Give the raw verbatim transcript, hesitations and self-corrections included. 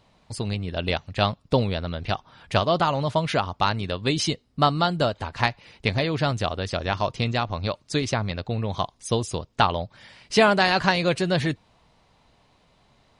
送给你的两张动物园的门票。找到大龙的方式啊，把你的微信慢慢的打开，点开右上角的小加号，添加朋友，最下面的公众号搜索大龙。先让大家看一个真的是